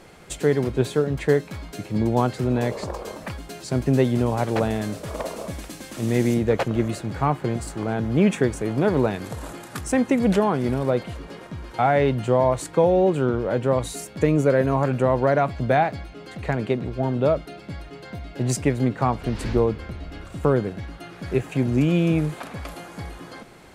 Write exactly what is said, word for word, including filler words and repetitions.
Frustrated with a certain trick, you can move on to the next, something that you know how to land, and maybe that can give you some confidence to land new tricks that you've never landed. Same thing with drawing, you know, like I draw skulls or I draw things that I know how to draw right off the bat to kind of get me warmed up. It just gives me confidence to go further. If you leave